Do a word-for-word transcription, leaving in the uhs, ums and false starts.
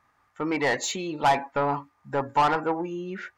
for me to achieve like the the brunt of the weave.